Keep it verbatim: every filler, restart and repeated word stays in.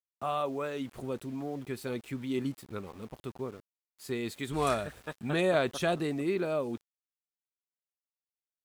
ah ouais, il prouve à tout le monde que c'est un Q B élite. Non, non, n'importe quoi, là. C'est, excuse-moi, mais euh, Chad est né, là, au